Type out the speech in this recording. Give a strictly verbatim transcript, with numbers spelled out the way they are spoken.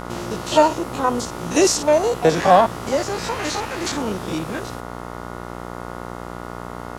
The traffic comes this way. There's a car? Yes, there's somebody, somebody's coming, pavement.